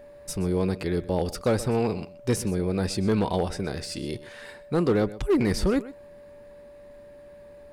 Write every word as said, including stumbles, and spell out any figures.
も言わなければお疲れ様ですも言わないし、目も合わせないし、なんだろう、やっぱりね、それ